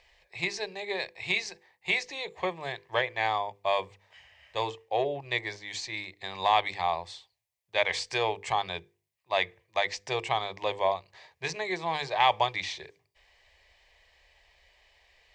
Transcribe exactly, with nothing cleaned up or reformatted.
He's a nigga. He's he's the equivalent right now of those old niggas you see in Lobby House that are still trying to like like still trying to live on. This nigga's on his Al Bundy shit.